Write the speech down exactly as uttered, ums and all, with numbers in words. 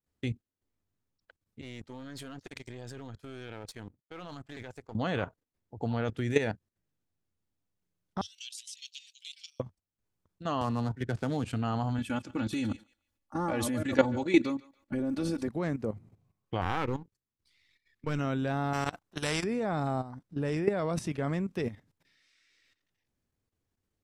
Sí. Y tú me mencionaste que querías hacer un estudio de grabación, pero no me explicaste cómo era o cómo era tu idea. Ah, no, no me explicaste mucho, nada más me mencionaste por encima. A ver Ah, si me bueno, explicas un pero, poquito. pero entonces te cuento. Claro. Bueno, la, la idea, la idea básicamente